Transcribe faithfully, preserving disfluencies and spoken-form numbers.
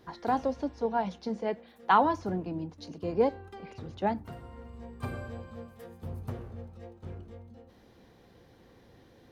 Австрали улсад суугаа элчин сайд даваа сүрэнгийн мэдчилгээгээр эхлүүлж байна.